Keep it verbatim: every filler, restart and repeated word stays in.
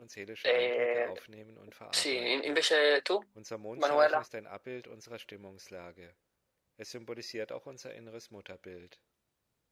und seelische Eindrücke eh, aufnehmen und verarbeiten. Sì, invece tu, Unser Mondzeichen Manuela? ist ein Abbild unserer Stimmungslage. Es symbolisiert auch unser inneres Mutterbild.